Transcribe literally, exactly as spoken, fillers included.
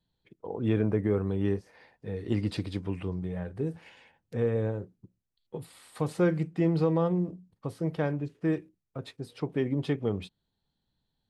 O yerinde görmeyi e, ilgi çekici bulduğum bir yerdi. E, o Fas'a gittiğim zaman Fas'ın kendisi açıkçası çok da ilgimi çekmemişti.